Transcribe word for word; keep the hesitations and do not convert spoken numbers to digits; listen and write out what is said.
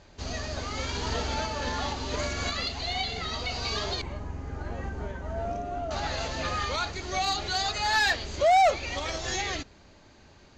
Rock and roll, Donuts! Woo!